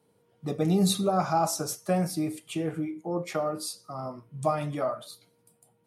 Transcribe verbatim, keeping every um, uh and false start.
The peninsula has extensive cherry orchards and vineyards.